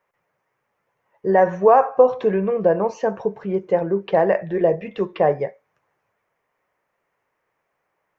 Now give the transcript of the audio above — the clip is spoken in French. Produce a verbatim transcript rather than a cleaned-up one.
La voie porte le nom d'un ancien propriétaire local de la butte aux Cailles.